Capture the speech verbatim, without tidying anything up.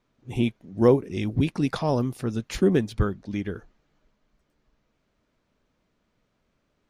He wrote a weekly column for the Trumansburg Leader.